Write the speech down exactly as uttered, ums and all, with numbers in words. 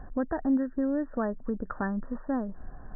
What that interview is like we decline to say.